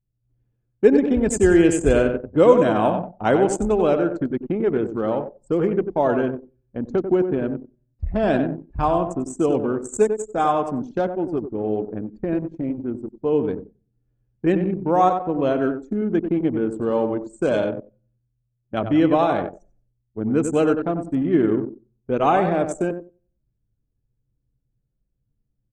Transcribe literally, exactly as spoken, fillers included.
Then the king of Syria said, Go now, I will send a letter to the king of Israel. So he departed and took with him ten talents of silver, six thousand shekels of gold, and ten changes of clothing. Then he brought the letter to the king of Israel, which said, Now be advised, when this letter comes to you, that I have sent